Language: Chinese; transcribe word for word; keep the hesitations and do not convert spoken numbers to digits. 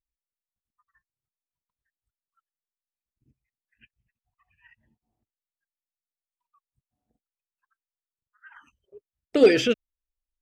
对，是